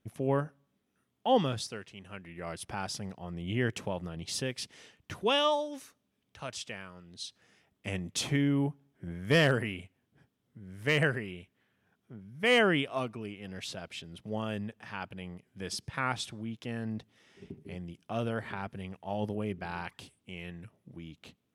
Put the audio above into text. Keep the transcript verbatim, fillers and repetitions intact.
for almost thirteen hundred yards passing on the year, twelve ninety-six, twelve touchdowns, and two very, very, very ugly interceptions. One happening this past weekend and the other happening all the way back in week